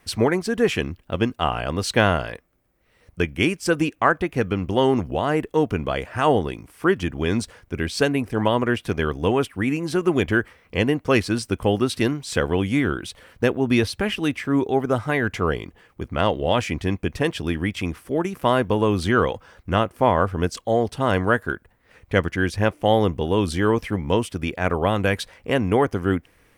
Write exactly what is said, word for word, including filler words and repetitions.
this morning's edition of An Eye on the Sky. The gates of the Arctic have been blown wide open by howling, frigid winds that are sending thermometers to their lowest readings of the winter and in places the coldest in several years. That will be especially true over the higher terrain, with Mount Washington potentially reaching forty-five below zero, not far from its all-time record. Temperatures have fallen below zero through most of the Adirondacks and north of Route